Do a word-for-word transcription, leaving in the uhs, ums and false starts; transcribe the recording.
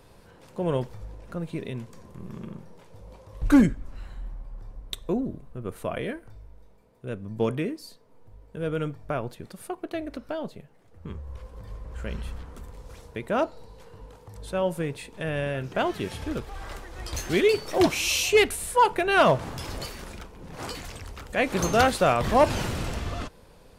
Kom maar op. Kan ik hierin? Hmm. Q! Oeh, we hebben fire. We hebben bodies. En we hebben een pijltje. What the fuck betekent een pijltje? Hm. Strange. Pick up. Salvage. En pijltjes. Tuurlijk. Really? Oh shit. Fucking hell. Kijk eens wat daar staat. Hop.